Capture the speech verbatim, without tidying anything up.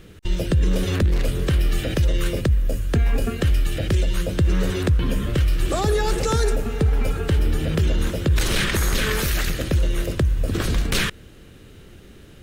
Lan yat lan!